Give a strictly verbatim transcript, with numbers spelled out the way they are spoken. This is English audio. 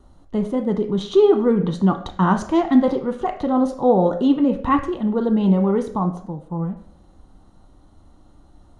They said that it was sheer rudeness not to ask her, and that it reflected on us all, even if Patty and Wilhelmina were responsible for it.